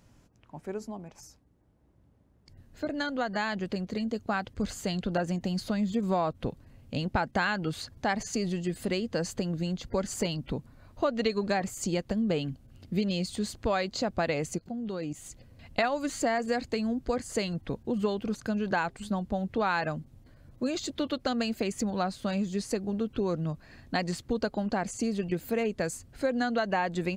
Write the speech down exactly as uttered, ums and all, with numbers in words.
Confira os números. Fernando Haddad tem trinta e quatro por cento das intenções de voto. Empatados, Tarcísio de Freitas tem vinte por cento. Rodrigo Garcia também. Vinícius Poit aparece com dois por cento. Elvis César tem um por cento. Os outros candidatos não pontuaram. O Instituto também fez simulações de segundo turno. Na disputa com Tarcísio de Freitas, Fernando Haddad vem